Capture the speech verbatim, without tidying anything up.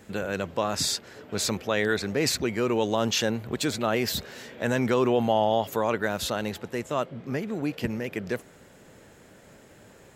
in a bus with some players and basically go to a luncheon, which is nice, and then go to a mall for autograph signings. But they thought maybe we can make a difference